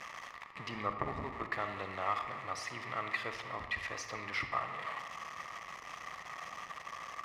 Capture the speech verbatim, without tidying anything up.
Die Mapuche begannen danach mit massiven Angriffen auf die Festung de Spania.